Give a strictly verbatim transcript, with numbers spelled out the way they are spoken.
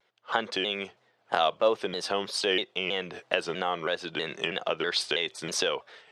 hunting, uh, both in his home state and as a non-resident in other states. And so